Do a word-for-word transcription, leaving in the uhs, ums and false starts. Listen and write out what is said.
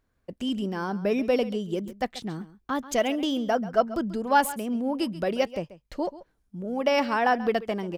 ಪ್ರತಿದಿನ ಬೆಳ್ಬೆಳಗ್ಗೆ ಎದ್ದ್ ತಕ್ಷಣ ಆ ಚರಂಡಿಯಿಂದ ಗಬ್ಬು ದುರ್ವಾಸ್ನೆ ಮೂಗಿಗ್ ಬಡ್ಯತ್ತೆ, ಥು, ಮೂಡೇ ಹಾಳಾಗ್ಬಿಡತ್ತೆ ನಂಗೆ.